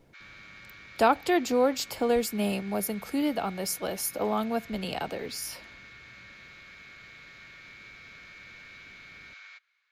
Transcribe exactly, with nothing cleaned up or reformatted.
Doctor George Tiller's name was included on this list along with many others.